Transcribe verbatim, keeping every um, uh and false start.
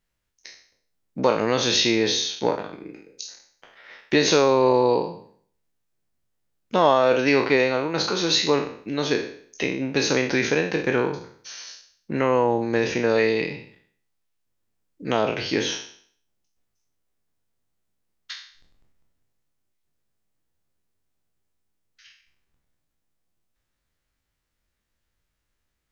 Bueno, no sé si es... Bueno, pienso... No, a ver, digo que en algunas cosas igual, no sé, tengo un pensamiento diferente, pero no me defino de nada religioso.